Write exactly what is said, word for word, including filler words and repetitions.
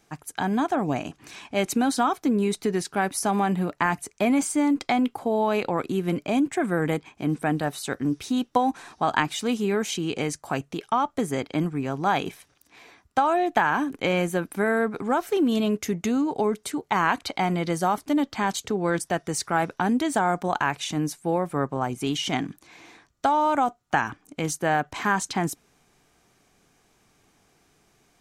acts another way. It's most often used to describe someone who acts innocent and coy or even introverted in front of certain people, while actually he or she is quite the opposite in real life. 떨다 is a verb roughly meaning to do or to act, and it is often attached to words that describe undesirable actions for verbalization. 떨었다 is the past tense